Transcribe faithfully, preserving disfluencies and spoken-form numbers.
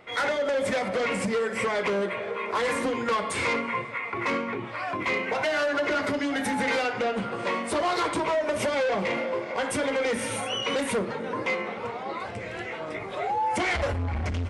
I don't know if you have guns here in Freiburg. I assume not. But they are in the black communities in London. So I got to burn the fire and tell them this. Listen. Fire!